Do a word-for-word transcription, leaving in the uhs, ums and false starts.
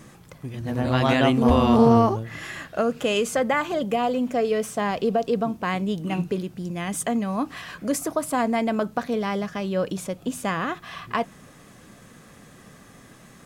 Magandang umaga rin po. Okay, so dahil galing kayo sa iba't ibang panig ng Pilipinas, ano, gusto ko sana na magpakilala kayo isa't isa at